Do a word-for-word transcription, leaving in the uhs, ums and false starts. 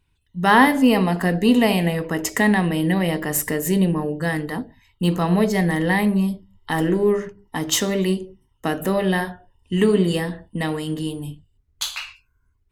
Baadhi ya makabila yanayopatikana maeneo ya kaskazini mwa Uganda ni pamoja na Lanye, Alur, Acholi, Padhola, Lulia na wengine.